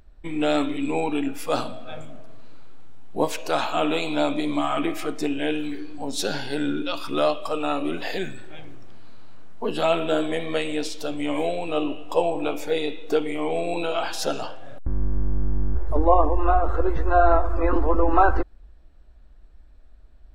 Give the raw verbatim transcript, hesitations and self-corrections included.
بنور الفهم وافتح علينا بمعرفة العلم وسهل أخلاقنا بالحلم واجعلنا ممن يستمعون القول فيتبعون أحسنه. اللهم أخرجنا من ظلمات